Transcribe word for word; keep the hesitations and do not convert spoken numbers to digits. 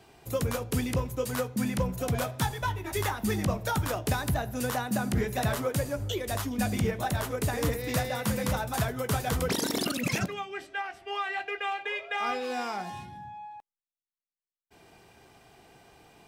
Double up, Willy Bunk, double up, Willy Bunk, double up. Everybody do the dance, Willy Bunk, double up. Dancers do no dance and praise God the road. When you hear that tune, I behave by the road. Time they still a dance when they call by the road, by the road. You know which dance more, you do no ding dong. Allah.